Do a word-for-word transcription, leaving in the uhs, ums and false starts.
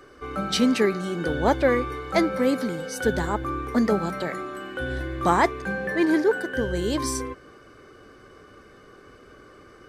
gingerly in the water and bravely stood up on the water. But when he looked at the waves,